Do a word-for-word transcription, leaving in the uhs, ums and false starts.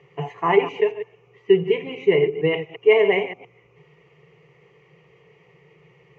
Das Reich se dirigeait vers Guéret